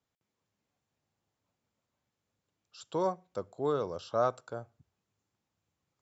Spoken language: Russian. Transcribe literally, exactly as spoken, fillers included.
что такое лошадка